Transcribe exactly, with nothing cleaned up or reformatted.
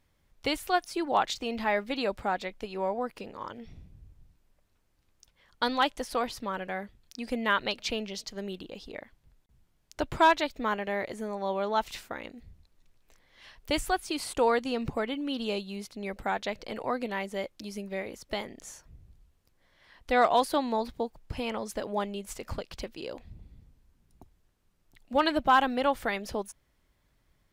This lets you watch the entire video project that you are working on. Unlike the source monitor, you cannot make changes to the media here. The project monitor is in the lower left frame. This lets you store the imported media used in your project and organize it using various bins. There are also multiple panels that one needs to click to view. One of the bottom middle frames holds